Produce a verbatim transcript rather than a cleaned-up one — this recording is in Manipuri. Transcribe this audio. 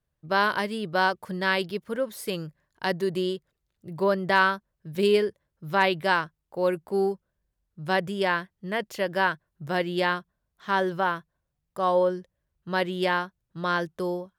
ꯑꯔꯤꯕ ꯈꯨꯟꯅꯥꯏꯒꯤ ꯐꯨꯔꯨꯞꯁꯤꯡ ꯑꯗꯨꯗꯤ ꯒꯣꯟꯗ, ꯚꯤꯜ, ꯕꯥꯏꯒꯥ, ꯀꯣꯔꯀꯨ, ꯚꯗꯤꯌꯥ ꯅꯠꯇ꯭ꯔꯒ ꯚꯔꯤꯌꯥ, ꯍꯥꯜꯕꯥ, ꯀꯧꯜ, ꯃꯔꯤꯌꯥ, ꯃꯥꯜꯇꯣ